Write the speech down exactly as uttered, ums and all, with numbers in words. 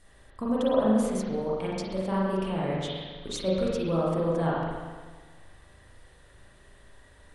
Commodore and Missus War entered the family carriage, which they pretty well filled up.